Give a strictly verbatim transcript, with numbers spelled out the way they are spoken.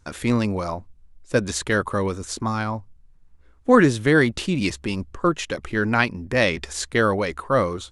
feeling well," said the Scarecrow with a smile, "for it is very tedious being perched up here night and day to scare away crows."